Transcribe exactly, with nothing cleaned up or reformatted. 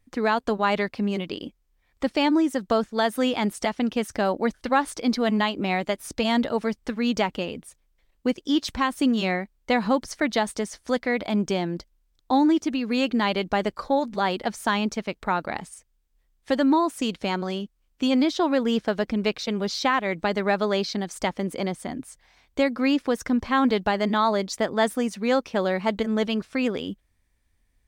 throughout the wider community. The families of both Leslie and Stephen Kisco were thrust into a nightmare that spanned over three decades. With each passing year, their hopes for justice flickered and dimmed, only to be reignited by the cold light of scientific progress. For the Mulseed family, the initial relief of a conviction was shattered by the revelation of Stephen's innocence. Their grief was compounded by the knowledge that Leslie's real killer had been living freely,